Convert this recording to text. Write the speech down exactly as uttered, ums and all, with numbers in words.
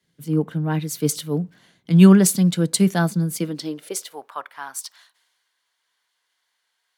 of the Auckland Writers' Festival, and you're listening to a two thousand seventeen festival podcast.